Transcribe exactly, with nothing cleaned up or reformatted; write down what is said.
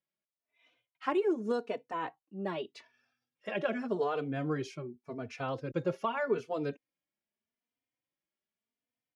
How do you look at that night? I don't have a lot of memories from, from my childhood, but the fire was one that